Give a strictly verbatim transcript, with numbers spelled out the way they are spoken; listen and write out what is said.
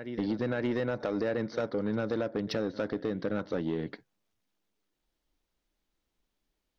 Egiten ari dena taldearentzat onena dela pentsa dezakete entrenatzaileek.